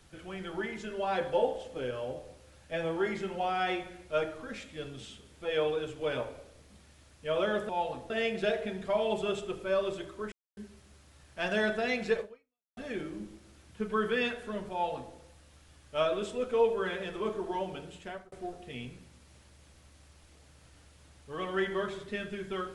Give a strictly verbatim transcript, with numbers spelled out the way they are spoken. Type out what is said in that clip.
between the reason why bolts fell and the reason why uh, Christians fail as well. You know, there are things that can cause us to fail as a Christian, and there are things that we do to prevent from falling. Uh, let's look over in, in the book of Romans, chapter fourteen. We're going to read verses ten through thirteen.